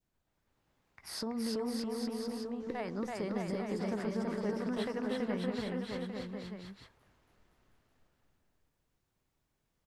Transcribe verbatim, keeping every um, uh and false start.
Sumiu, sumiu. Peraí, não sei, não sei. Ele tá fazendo coisa, não chega, não chega, não chega.